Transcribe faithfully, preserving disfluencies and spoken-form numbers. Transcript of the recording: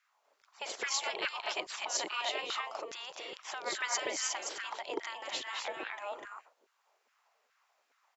He's frequently advocates for the Asian community, so represents himself in the international arena.